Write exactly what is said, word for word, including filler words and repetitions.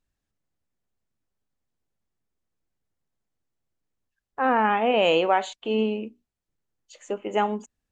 Ah, é, eu acho que, acho que se eu fizer um